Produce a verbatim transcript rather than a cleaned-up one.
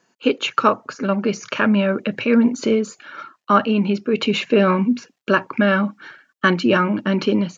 Hitchcock's longest cameo appearances are in his British films Blackmail and Young and Innocent.